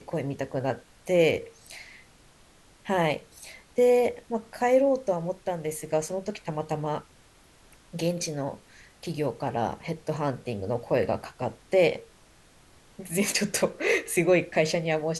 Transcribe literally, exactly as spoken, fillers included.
声見たくなって、はい。で、まあ、帰ろうとは思ったんですが、その時たまたま現地の企業からヘッドハンティングの声がかかって、でちょっとすごい会社には申